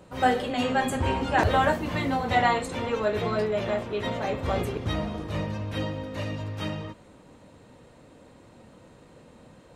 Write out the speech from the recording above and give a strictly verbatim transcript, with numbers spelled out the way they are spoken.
बल्कि नहीं बन सकती क्योंकि lot of people know that I used to play volleyball like I played five consecutive